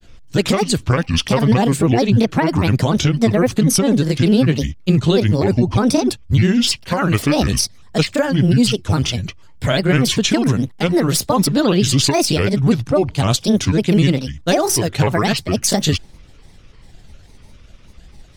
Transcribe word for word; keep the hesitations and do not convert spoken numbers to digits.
The codes of practice cover matters relating to program content that are of concern to the community, including local content, news, current affairs, Australian music content, programs for children, and the responsibilities associated with broadcasting to the community. They also cover aspects such as